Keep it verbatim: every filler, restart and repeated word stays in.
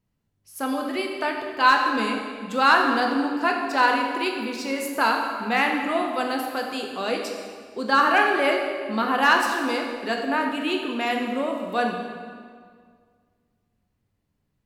समुद्री तट कातमे ज्वार नदमुखक चारित्रिक विशेषता मैन्ग्रोव वनस्पति अछि, उदाहरण लेल महाराष्ट्रमे रत्नागिरीक मैन्ग्रोव वन।